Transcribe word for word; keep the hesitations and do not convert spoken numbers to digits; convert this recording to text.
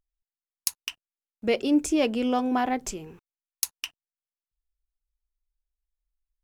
Be intie gi long' ma rateng'?